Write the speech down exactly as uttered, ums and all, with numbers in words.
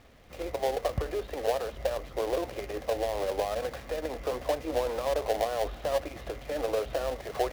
capable of producing waterspouts were located along a line extending from twenty-one nautical miles southeast of Chandler Sound to forty